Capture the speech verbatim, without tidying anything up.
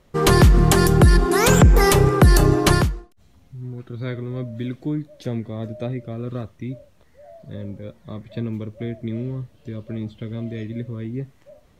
Motorcycle में बिल्कुल चमका दिता ही कल राती एंड आ पिछे नंबर प्लेट न्यू आ तो अपने इंस्टाग्राम की आई डी लिखवाई है।